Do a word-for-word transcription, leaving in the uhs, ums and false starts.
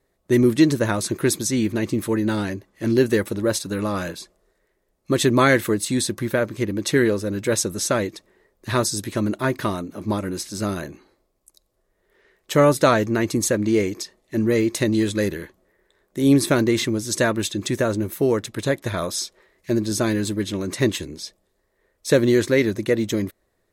They moved into the house on Christmas Eve, nineteen forty-nine, and lived there for the rest of their lives. Much admired for its use of prefabricated materials and address of the site, the house has become an icon of modernist design. Charles died in nineteen seventy-eight, and Ray ten years later. The Eames Foundation was established in two thousand four to protect the house and the designer's original intentions. Seven years later, the Getty joined